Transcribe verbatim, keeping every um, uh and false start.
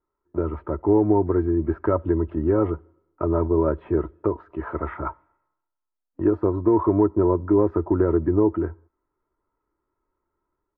Даже в таком образе и без капли макияжа она была чертовски хороша. Я со вздохом отнял от глаз окуляры бинокля